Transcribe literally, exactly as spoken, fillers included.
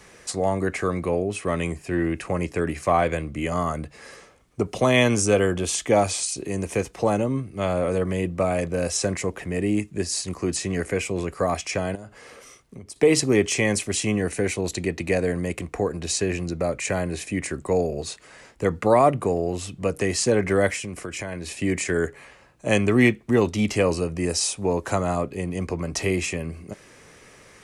longer-term goals running through twenty thirty-five and beyond. The plans that are discussed in the fifth plenum, uh, they're made by the Central Committee. This includes senior officials across China. It's basically a chance for senior officials to get together and make important decisions about China's future goals. They're broad goals, but they set a direction for China's future, and the re- real details of this will come out in implementation.